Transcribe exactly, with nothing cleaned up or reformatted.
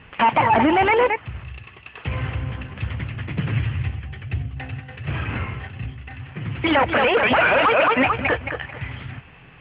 Lộc